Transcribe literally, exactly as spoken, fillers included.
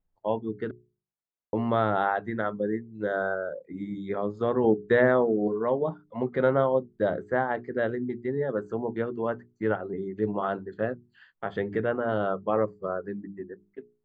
صحابي وكده، هم قاعدين عمالين آه، يهزروا وبتاع ونروح. ممكن انا اقعد ساعة كده الم الدنيا، بس هم بياخدوا وقت كتير على يلموا عني، فاهم؟ عشان كده انا بعرف الم الدنيا كده.